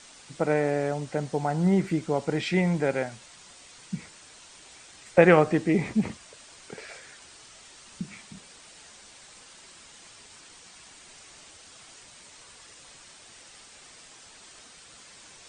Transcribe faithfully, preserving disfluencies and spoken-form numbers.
sempre un tempo magnifico a prescindere. Stereotipi.